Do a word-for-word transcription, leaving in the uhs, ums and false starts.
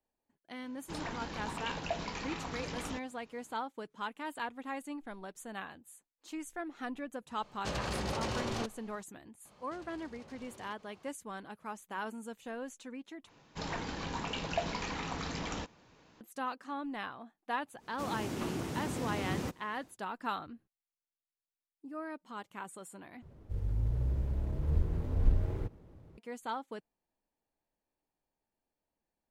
And this is a podcast app. Reach great listeners like yourself with podcast advertising from Libsyn Ads. Choose from hundreds of top podcasts offering host endorsements, or run a reproduced ad like this one across thousands of shows to reach your ads dot com now. That's L I B S Y N ads dot com. You're a podcast listener. Yourself with